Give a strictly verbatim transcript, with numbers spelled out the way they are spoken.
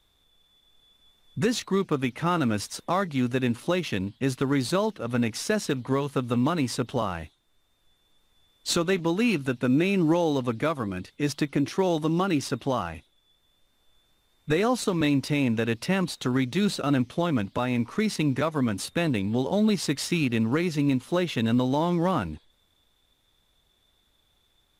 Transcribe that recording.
This group of economists argue that inflation is the result of an excessive growth of the money supply. So they believe that the main role of a government is to control the money supply. They also maintain that attempts to reduce unemployment by increasing government spending will only succeed in raising inflation in the long run.